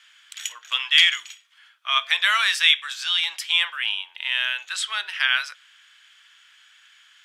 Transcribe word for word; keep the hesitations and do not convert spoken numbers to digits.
or pandeiro. Uh, pandeiro is a Brazilian tambourine, and this one has